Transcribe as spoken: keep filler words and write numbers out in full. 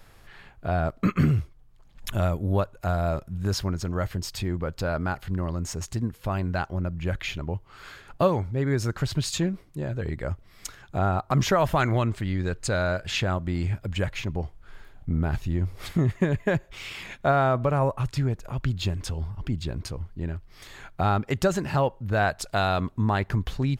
uh, uh, what uh, this one is in reference to, but uh, Matt from New Orleans says, didn't find that one objectionable. Oh, maybe it was the Christmas tune? Yeah, there you go. Uh, I'm sure I'll find one for you that uh, shall be objectionable, Matthew. uh, but I'll I'll do it. I'll be gentle. I'll be gentle, you know. Um, it doesn't help that um, my complete